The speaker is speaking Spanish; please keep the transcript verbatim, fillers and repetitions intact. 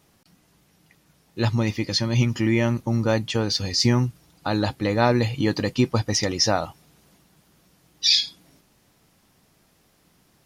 Las modificaciones incluían un gancho de sujeción, alas plegables y otro equipo especializado.